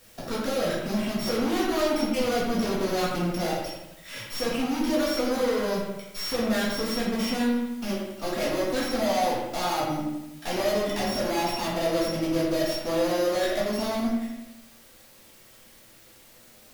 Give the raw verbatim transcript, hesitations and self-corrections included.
Okay, so we are going to do like we did with the walking touch. So can you give us a little synopsis of the show? And, okay, well first of all, um, I know that I said last time that I wasn't going to give that spoiler alert every time.